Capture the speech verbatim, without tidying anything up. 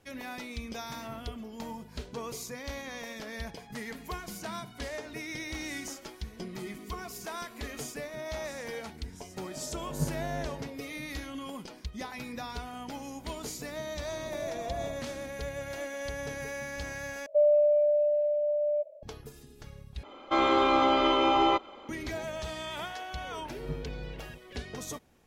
Eu ainda amo você. Me faça feliz, me faça crescer, pois sou seu menino e ainda amo você.